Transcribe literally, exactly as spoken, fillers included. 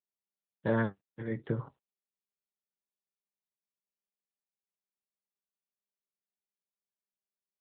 Ah, perfecto.